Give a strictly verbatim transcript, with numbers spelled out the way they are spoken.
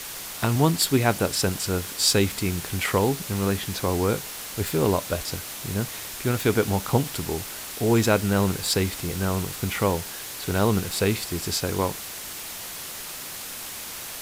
And once we have that sense of safety and control in relation to our work, we feel a lot better. You know, if you want to feel a bit more comfortable, always add an element of safety, an element of control. So an element of safety is to say, well,